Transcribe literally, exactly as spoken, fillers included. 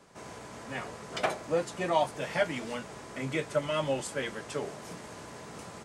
Now, let's get off the heavy one and get to Mamo's favorite tool.